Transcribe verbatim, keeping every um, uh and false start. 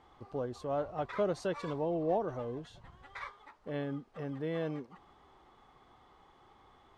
the place. So I, I cut a section of old water hose, and and then